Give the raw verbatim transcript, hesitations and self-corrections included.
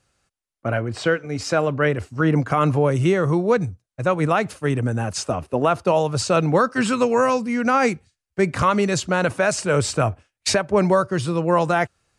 But I would certainly celebrate a freedom convoy here. Who wouldn't? I thought we liked freedom in that stuff. The left, all of a sudden, workers of the world unite. Big communist manifesto stuff. Except when workers of the world act